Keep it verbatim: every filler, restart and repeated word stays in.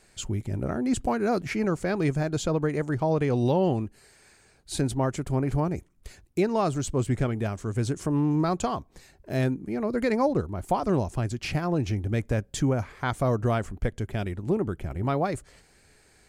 this weekend. And our niece pointed out that she and her family have had to celebrate every holiday alone since March of twenty twenty. In-laws were supposed to be coming down for a visit from Mount Tom. And, you know, they're getting older. My father-in-law finds it challenging to make that two and a half hour drive from Pictou County to Lunenburg County. My wife